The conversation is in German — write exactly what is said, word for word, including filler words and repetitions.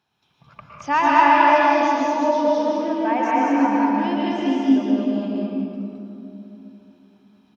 Zahlreiche historische Funde weisen auf eine frühe Besiedlung hin.